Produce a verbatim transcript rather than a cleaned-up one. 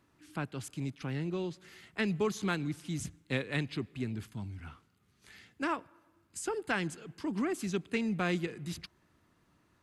fat or skinny triangles, and Boltzmann with his uh, entropy and the formula. Now, sometimes progress is obtained by uh, this